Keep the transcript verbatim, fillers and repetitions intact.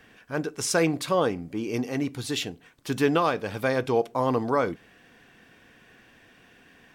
and at the same time be in any position to deny the Hevea Dorp Arnhem Road.